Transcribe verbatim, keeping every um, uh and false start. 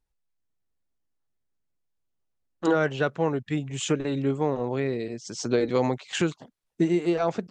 Ouais, le Japon, le pays du soleil levant, en vrai, ça, ça doit être vraiment quelque chose. Et, et en fait,